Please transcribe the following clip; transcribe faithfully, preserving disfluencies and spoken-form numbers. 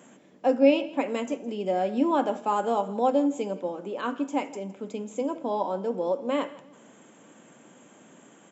A great pragmatic leader, you are the father of modern Singapore, the architect in putting Singapore on the world map.